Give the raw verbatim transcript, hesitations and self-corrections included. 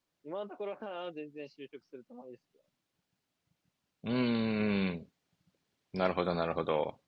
今のところは全然就職するつもりですよ。うーん。なるほど、なるほど。